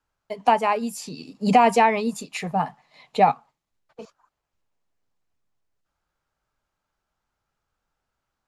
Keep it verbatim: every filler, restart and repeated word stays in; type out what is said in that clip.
大家一起一大家人一起吃饭，这样。